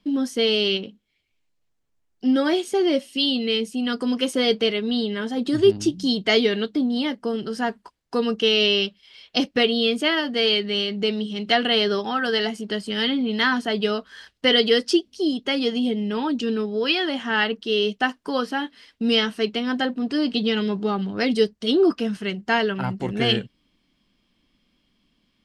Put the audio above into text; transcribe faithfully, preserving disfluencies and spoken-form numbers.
Cómo se, no es se define, sino como que se determina. O sea, yo de Ujú. chiquita, yo no tenía, con, o sea, c- como que experiencia de, de, de mi gente alrededor o de las situaciones ni nada. O sea, yo, pero yo chiquita, yo dije, no, yo no voy a dejar que estas cosas me afecten a tal punto de que yo no me pueda mover. Yo tengo que enfrentarlo, ¿me Ah, porque entendéis?